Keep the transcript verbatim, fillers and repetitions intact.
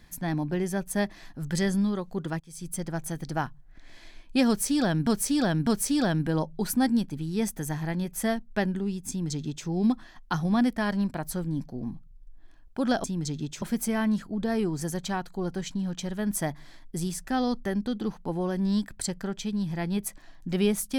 mobilizace v březnu roku dva tisíce dvacet dva. Jeho cílem, jeho cílem, jeho cílem bylo usnadnit výjezd za hranice pendlujícím řidičům a humanitárním pracovníkům. Podle řidičů oficiálních údajů ze začátku letošního července získalo tento druh povolení k překročení hranic dvě stě